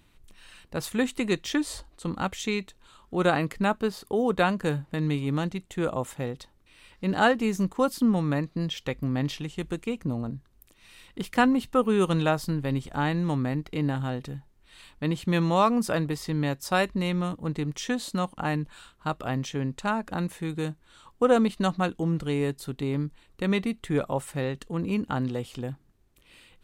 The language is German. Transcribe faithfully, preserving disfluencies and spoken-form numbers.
Das flüchtige Tschüss zum Abschied oder ein knappes »Oh, danke«, wenn mir jemand die Tür aufhält. In all diesen kurzen Momenten stecken menschliche Begegnungen. Ich kann mich berühren lassen, wenn ich einen Moment innehalte. Wenn ich mir morgens ein bisschen mehr Zeit nehme und dem Tschüss noch ein »Hab einen schönen Tag« anfüge oder mich nochmal umdrehe zu dem, der mir die Tür aufhält und ihn anlächle.